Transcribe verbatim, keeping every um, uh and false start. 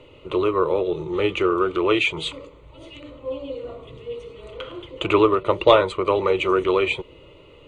deliver all major regulations, to deliver compliance with all major regulations.